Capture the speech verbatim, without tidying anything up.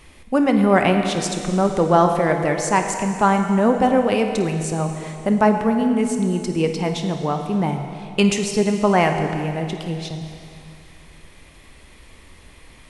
Women who are anxious to promote the welfare of their sex can find no better way of doing so than by bringing this need to the attention of wealthy men interested in philanthropy and education.